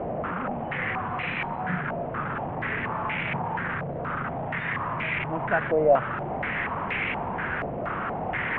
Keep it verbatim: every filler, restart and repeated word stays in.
Musta kuya?